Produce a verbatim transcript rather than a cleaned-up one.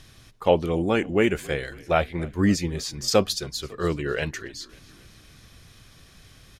called it a lightweight affair lacking the breeziness and substance of earlier entries.